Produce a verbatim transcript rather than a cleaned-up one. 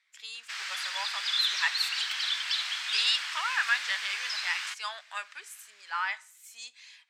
s'inscrivent pour recevoir son outil gratuit. Et probablement que j'aurais eu une réaction un peu similaire si